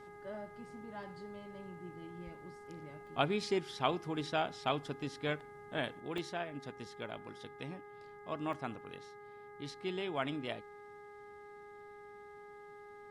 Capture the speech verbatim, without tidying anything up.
किसी भी राज्य में नहीं दी गई है उस एरिया की? अभी सिर्फ south Orissa, south Chhattisgarh, Orissa and Chhattisgarh आप बोल सकते हैं, और नॉर्थ आंध्र प्रदेश, इसके लिए वार्निंग दिया है।